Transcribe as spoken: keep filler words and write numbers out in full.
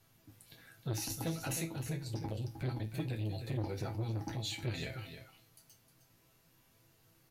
Un système assez complexe de pompes permettait d'alimenter le réservoir d'un plan supérieur.